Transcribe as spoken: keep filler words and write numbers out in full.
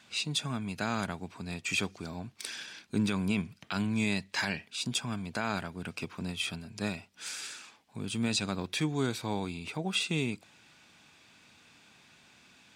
신청합니다 라고 보내주셨고요. 은정님 악뮤의 달 신청합니다 라고 이렇게 보내주셨는데 어, 요즘에 제가 너튜브에서 이 혁오씨